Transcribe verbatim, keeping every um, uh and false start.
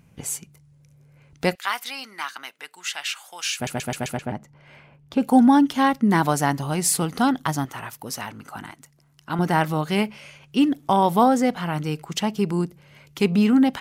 رسید. به قدر این نغمه به گوشش خوش شد که گمان کرد نوازنده های سلطان از آن طرف گذر می کنند. اما در واقع این آواز پرنده کوچکی بود که بیرون